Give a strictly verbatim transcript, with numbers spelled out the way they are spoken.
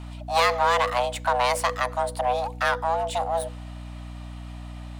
E agora a gente começa a construir aonde os